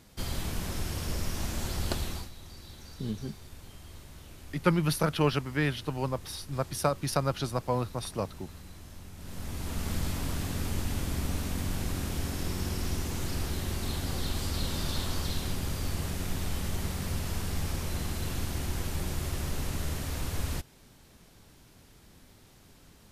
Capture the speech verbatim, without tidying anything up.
Mhm. I to mi wystarczyło, żeby wiedzieć, że to było napis napisa pisane przez napalonych nastolatków.